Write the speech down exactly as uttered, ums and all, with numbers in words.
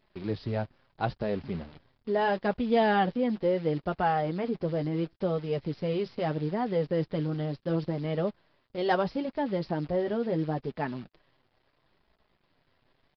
la Iglesia hasta el final. La capilla ardiente del Papa Emérito Benedicto dieciséis se abrirá desde este lunes dos de enero en la Basílica de San Pedro del Vaticano.